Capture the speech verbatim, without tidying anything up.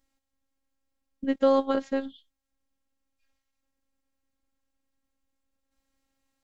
De todo puede ser.